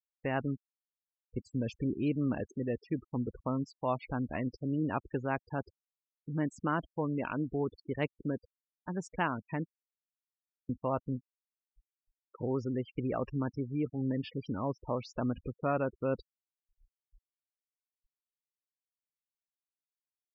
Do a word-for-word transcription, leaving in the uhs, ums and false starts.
werden, wie zum Beispiel eben, als mir der Typ vom Betreuungsvorstand einen Termin abgesagt hat und mein Smartphone mir anbot, direkt mit »Alles klar, kein Antworten«. Gruselig, wie die Automatisierung menschlichen Austauschs damit befördert wird.